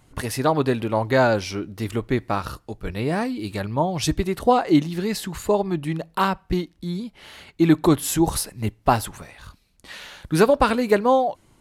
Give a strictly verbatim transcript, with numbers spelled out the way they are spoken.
Précédent modèle de langage développé par OpenAI également, G P T trois est livré sous forme d'une A P I et le code source n'est pas ouvert. Nous avons parlé également